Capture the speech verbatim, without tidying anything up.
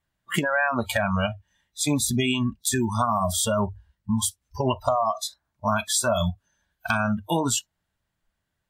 Looking around the camera, it seems to be in two halves, so you must pull apart like so, and all this